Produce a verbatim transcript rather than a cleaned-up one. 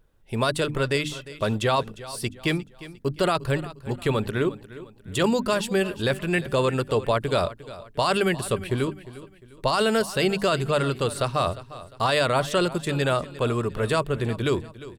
హిమాచల్ ప్రదేశ్, పంజాబ్, సిక్కిం, ఉత్తరాఖండ్ ముఖ్యమంత్రులు, జమ్మూ కాశ్మీర్ లెఫ్టినెంట్ గవర్నర్తో పాటుగా పార్లమెంటు సభ్యులు, పాలన, సైనిక అధికారులతో సహా ఆయా రాష్ట్రాలకు చెందిన పలువురు ప్రజాప్రతినిధులు